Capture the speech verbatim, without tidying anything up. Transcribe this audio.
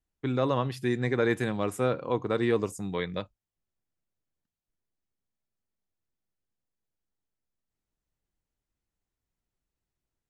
Full alamam işte, ne kadar yeteneğin varsa o kadar iyi olursun bu oyunda.